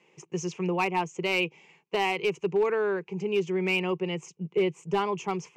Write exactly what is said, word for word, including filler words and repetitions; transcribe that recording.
This is from the White House today, that if the border continues to remain open, it's it's Donald Trump's